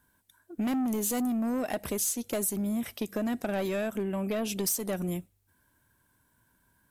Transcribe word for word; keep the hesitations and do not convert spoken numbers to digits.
Même les animaux apprécient Casimir qui connaît par ailleurs le langage de ces derniers.